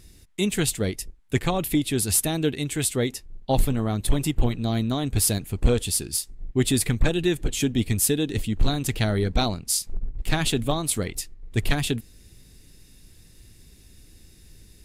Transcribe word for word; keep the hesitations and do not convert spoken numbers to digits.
Interest rate. The card features a standard interest rate, often around twenty point nine nine percent for purchases, which is competitive but should be considered if you plan to carry a balance. Cash advance rate. The cash advance